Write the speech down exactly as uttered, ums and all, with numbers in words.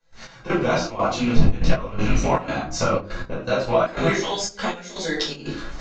They're best watching the television format, so that, that's why. Commercials, commercials are key.